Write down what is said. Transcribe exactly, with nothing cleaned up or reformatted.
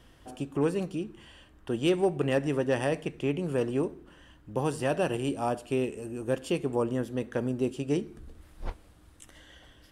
की क्लोजिंग की, तो ये वो बुनियादी वजह है कि ट्रेडिंग वैल्यू बहुत ज़्यादा रही। आज के अगरचे के वॉल्यूम्स में कमी देखी गई।